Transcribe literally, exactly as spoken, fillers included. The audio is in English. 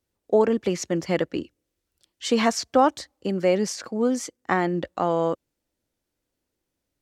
oral placement therapy. She has taught in various schools and uh,